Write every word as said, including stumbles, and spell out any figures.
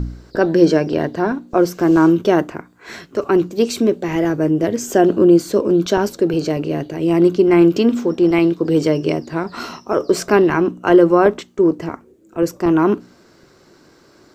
कब भेजा गया था और उसका नाम क्या था? तो अंतरिक्ष में पहला बंदर सन उन्नीस सौ उनचास को भेजा गया था, यानी कि उन्नीस सौ उनचास को भेजा गया था और उसका नाम अल्बर्ट टू था और उसका नाम